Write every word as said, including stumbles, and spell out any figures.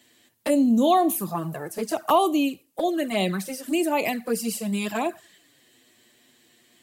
enorm veranderd. Weet je, al die ondernemers die zich niet high-end positioneren,